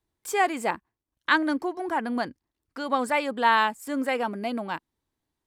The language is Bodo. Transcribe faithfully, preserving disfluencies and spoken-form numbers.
थियारि जा! आं नोंखौ बुंखादोंमोन, गोबाव जायोब्ला जों जायगा मोन्नाय नङा।